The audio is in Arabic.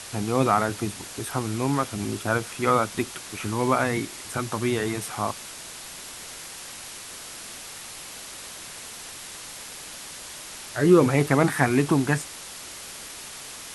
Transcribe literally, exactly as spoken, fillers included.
عشان يقعد على الفيسبوك، يصحى من النوم عشان مش عارف يقعد على التيك توك، مش اللي هو بقى انسان طبيعي يصحى. ايوه، ما هي كمان خلته مكسل.